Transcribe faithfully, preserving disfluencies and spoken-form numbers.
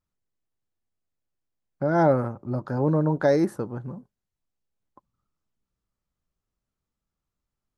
Claro, lo que uno nunca hizo, pues, ¿no?